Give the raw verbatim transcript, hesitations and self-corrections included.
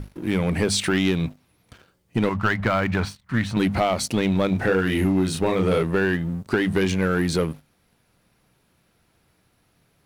you know, in history. And, you know, a great guy just recently passed, named Len Perry, who was one of the very great visionaries of